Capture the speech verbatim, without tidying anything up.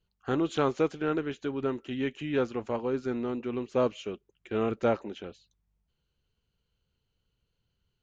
هنوز چند سطری ننوشته بودم که یکی از رفقای زندان جلوم سبز شد، کنار تخت نشست.